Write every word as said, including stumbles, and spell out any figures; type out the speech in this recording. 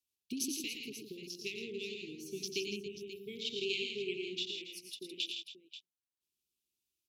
This effect is caused very rarely since they live in virtually every emotional situation.